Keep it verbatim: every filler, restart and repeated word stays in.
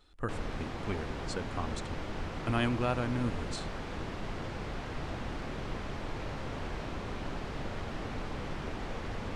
Perfectly clear, said Coniston, and I am glad I know this.